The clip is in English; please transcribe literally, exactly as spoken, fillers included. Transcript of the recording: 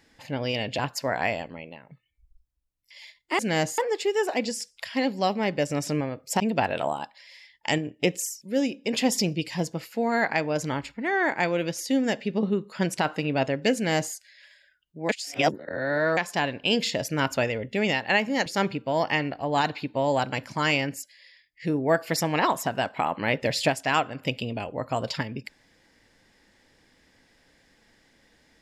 Definitely in a that's where I am right now. Business. And the truth is, I just kind of love my business and I'm thinking about it a lot. And it's really interesting because before I was an entrepreneur, I would have assumed that people who couldn't stop thinking about their business were stressed out and anxious, and that's why they were doing that. And I think that some people, and a lot of people, a lot of my clients who work for someone else have that problem, right? They're stressed out and thinking about work all the time because